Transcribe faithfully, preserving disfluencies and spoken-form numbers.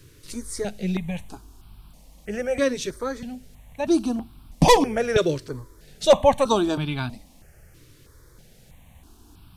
giustizia e libertà. E gli americani ci facciano? La pigliano, pum, e li deportano. Sono portatori gli americani.